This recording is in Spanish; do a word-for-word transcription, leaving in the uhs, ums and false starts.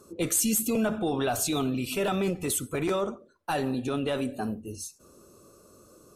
existe una población ligeramente superior al millón de habitantes.